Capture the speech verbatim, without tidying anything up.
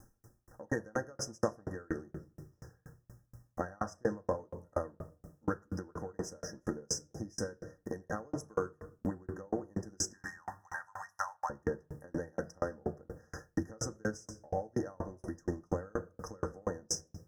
Okay, then I got some stuff from Gary Lee. I asked him about uh, rec- the recording session for this. He said, in Ellensburg, we would go into the studio whenever we felt like it, and they had time open. Because of this, all the albums between Claire, Clairvoyance